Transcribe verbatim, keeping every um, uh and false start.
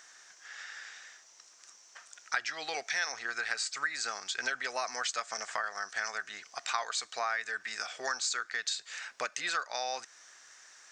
I drew a little panel here that has three zones, and there'd be a lot more stuff on a fire alarm panel. There'd be a power supply, there'd be the horn circuits, but these are all